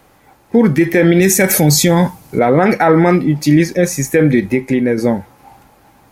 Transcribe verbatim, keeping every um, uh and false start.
Pour déterminer cette fonction, la langue allemande utilise un système de déclinaison.